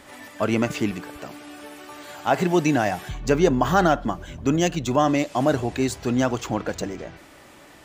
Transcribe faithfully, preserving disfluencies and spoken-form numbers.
और ये मैं फील भी करता हूँ। आखिर वो दिन आया जब ये महान आत्मा दुनिया की जुबां में अमर होकर इस दुनिया को छोड़कर चले गए।